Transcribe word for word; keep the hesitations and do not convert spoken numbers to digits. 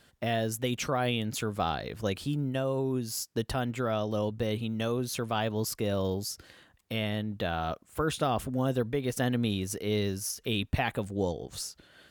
as they try and survive. Like, he knows the tundra a little bit. He knows survival skills. And uh, first off, one of their biggest enemies is a pack of wolves.